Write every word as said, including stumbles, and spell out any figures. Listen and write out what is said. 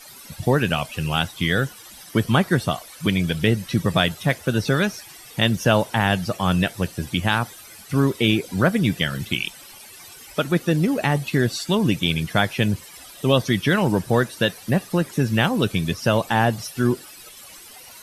port adoption last year, with Microsoft winning the bid to provide tech for the service and sell ads on Netflix's behalf through a revenue guarantee. But with the new ad tier slowly gaining traction, the Wall Street Journal reports that Netflix is now looking to sell ads through